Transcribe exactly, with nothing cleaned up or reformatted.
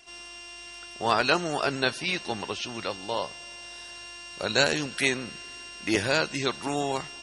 واعلموا أن فيكم رسول الله. فلا يمكن لهذه الروح